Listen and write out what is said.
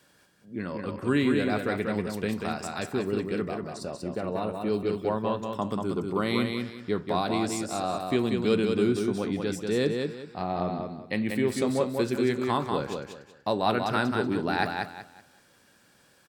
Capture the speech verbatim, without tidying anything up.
you know, you know agree, agree that after that I get done with the spin class, class, I feel really good about myself. You've got a lot of feel-good hormones pumping through the brain. Your body's uh, feeling good and loose from what you just did. Um, and you feel somewhat physically accomplished. A lot of times what we lack